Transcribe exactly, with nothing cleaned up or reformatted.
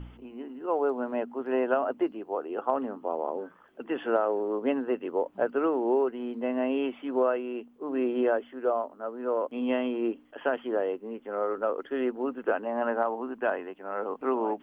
ရွေးကောက်ပွဲဝင်မဲ့ကိုယ်စားလှယ်လောင်းအသစ်တွေပေါ့လေအဟောင်းတွေမပါပါဘူးအသစ်ဆိုတာကိုမျက်နှာသစ်တွေပေါ့အဲသူတို့ကိုဒီနိုင်ငံရေးစီးပွားရေးဥပဒေရေးအရှုထောင့်နောက်ပြီးတော့ငြိမ်းချမ်းရေးအစရှိတာတွေဒီနေ့ကျွန်တော်တို့တော့အထွေထွေဘုဒ္ဓတာနိုင်ငံတကာဘုဒ္ဓတာတွေလည်းကျွန်တော်တို့သူတို့